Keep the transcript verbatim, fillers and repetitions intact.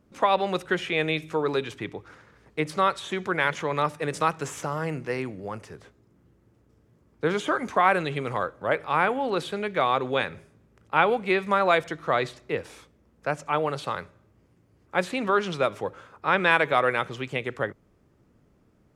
Problem with Christianity for religious people. It's not supernatural enough, and it's not the sign they wanted. There's a certain pride in the human heart, right? I will listen to God when? I will give my life to Christ if. That's, I want a sign. I've seen versions of that before. I'm mad at God right now because we can't get pregnant.